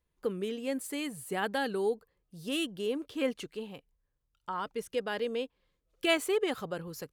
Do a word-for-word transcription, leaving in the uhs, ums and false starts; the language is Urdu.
ملین سے زیادہ لوگ یہ گیم کھیل چکے ہیں۔ آپ اس کے بارے میں کیسے بے خبر ہو سکتے ہیں؟